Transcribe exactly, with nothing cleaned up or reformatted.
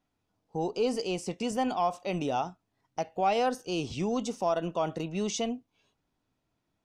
who is a citizen of India acquires a huge foreign contribution